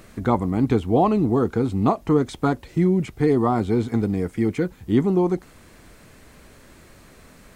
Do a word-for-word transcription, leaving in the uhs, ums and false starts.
The government is warning workers not to expect huge pay rises in the near future, even though the